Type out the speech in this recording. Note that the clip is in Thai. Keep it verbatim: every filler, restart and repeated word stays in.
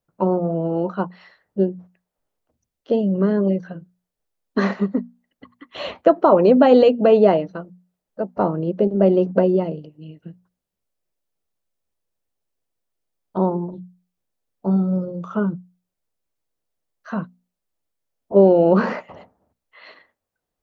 อ๋อ ค่ะ อืม เก่งมากเลยค่ะ กระเป๋านี่ใบเล็กใบใหญ่คะ? กระเป๋านี้เป็นใบเล็กใบใหญ่ หรือไงคะ? อ๋อ อ๋อ ค่ะ ค่ะ โอ้